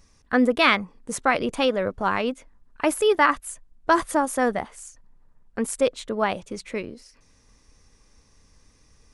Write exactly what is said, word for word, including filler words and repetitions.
And again, the sprightly tailor replied, I see that, but I'll sew this, and stitched away at his trews.